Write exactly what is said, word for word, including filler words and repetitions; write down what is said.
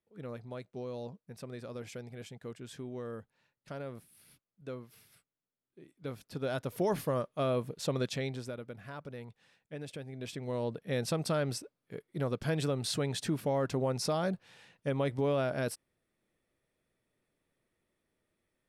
you know, like Mike Boyle and some of these other strength and conditioning coaches who were kind of the, the to the at the forefront of some of the changes that have been happening in the strength and conditioning world. And sometimes, you know, the pendulum swings too far to one side. And Mike Boyle at